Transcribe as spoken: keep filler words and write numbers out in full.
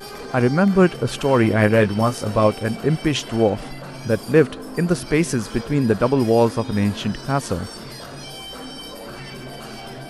I remembered a story I read once about an impish dwarf that lived in the spaces between the double walls of an ancient castle.